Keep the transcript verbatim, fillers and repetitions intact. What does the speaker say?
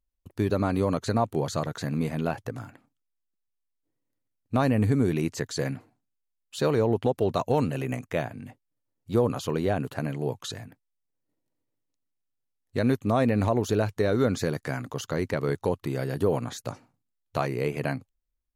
pyytämään Joonaksen apua saadakseen miehen lähtemään. Nainen hymyili itsekseen. Se oli ollut lopulta onnellinen käänne. Joonas oli jäänyt hänen luokseen. Ja nyt nainen halusi lähteä yön selkään, koska ikävöi kotia ja Joonasta, tai ei heidän